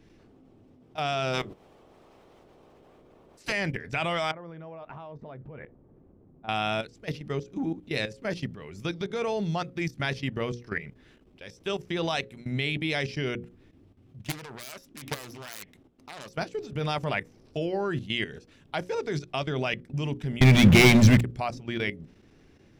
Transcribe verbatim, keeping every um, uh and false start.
uh, standards. I don't, I don't really know what, how else to like put it. Uh, Smashy Bros. Ooh, yeah, Smashy Bros. The, the good old monthly Smashy Bros stream. Which I still feel like maybe I should give it a rest because, like, I don't know, Smash Bros has been live for like four years. I feel like there's other like little community games we could possibly like